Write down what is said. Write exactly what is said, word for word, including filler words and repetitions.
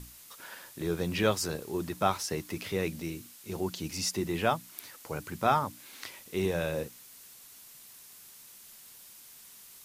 Les Avengers, au départ, ça a été créé avec des héros qui existaient déjà, pour la plupart. Et... Euh,